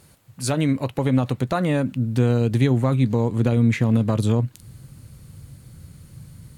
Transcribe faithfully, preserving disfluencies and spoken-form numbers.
Zanim odpowiem na to pytanie, d- dwie uwagi, bo wydają mi się one bardzo